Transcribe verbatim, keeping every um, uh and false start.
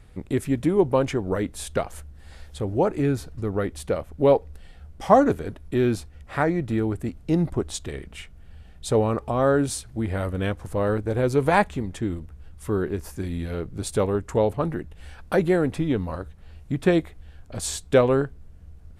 if you do a bunch of right stuff. So what is the right stuff? Well, part of it is how you deal with the input stage. So on ours, we have an amplifier that has a vacuum tube for it's the, uh, the Stellar twelve hundred. I guarantee you, Mark, you take a Stellar